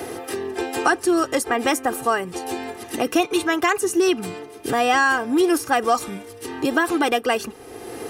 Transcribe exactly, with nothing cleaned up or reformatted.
Otto ist mein bester Freund. Er kennt mich mein ganzes Leben. Naja, minus drei Wochen. Wir waren bei der gleichen